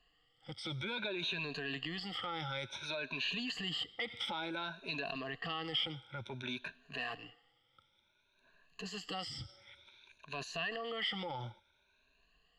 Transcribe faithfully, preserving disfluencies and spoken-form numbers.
Zur bürgerlichen und religiösen Freiheit sollten schließlich Eckpfeiler in der amerikanischen Republik werden. Das ist das, was sein Engagement